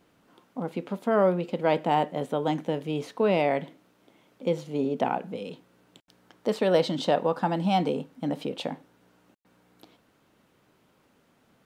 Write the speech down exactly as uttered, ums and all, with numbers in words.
Or if you prefer, we could write that as the length of v squared is v dot v. This relationship will come in handy in the future.